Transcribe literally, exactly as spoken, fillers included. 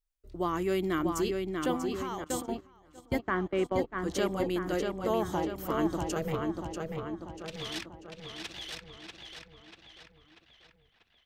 華裔男子鍾浩松一旦被捕，佢將會面對多項販毒罪名。